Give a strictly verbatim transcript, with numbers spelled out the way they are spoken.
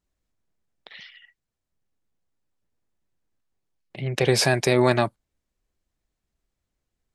Interesante. Bueno,